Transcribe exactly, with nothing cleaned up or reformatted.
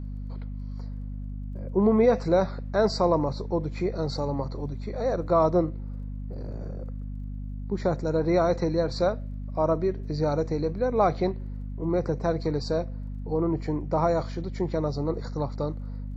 Ümumiyyətlə, ən salamatı odur ki, ən salamatı odur ki, əgər qadın e, bu şərtlərə riayət eləyərsə, ara bir ziyarət eləyə bilər, lakin ümumiyyətlə tərk eləsə, onun üçün daha yaxşıdır, çünki ən azından ixtilafdan